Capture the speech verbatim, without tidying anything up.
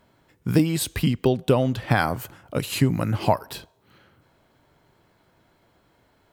These people don't have a human heart.